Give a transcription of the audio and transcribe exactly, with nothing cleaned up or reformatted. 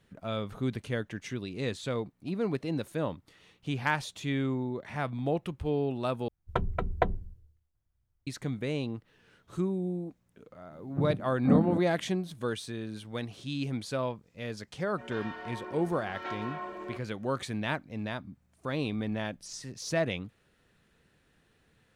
of who the character truly is. So even within the film, he has to have multiple levels. He's conveying who, uh, what are normal reactions versus when he himself as a character is overacting because it works in that in that frame, in that s- setting.